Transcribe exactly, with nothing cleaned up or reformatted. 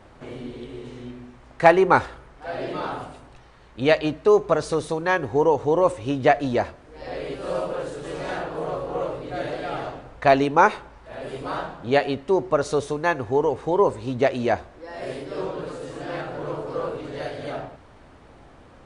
kalimah, kalimah. Iaitu persusunan huruf-huruf hijaiyah. Iaitu persusunan huruf-huruf hijaiyah. Kalimah, kalimah. Iaitu persusunan huruf-huruf hijaiyah.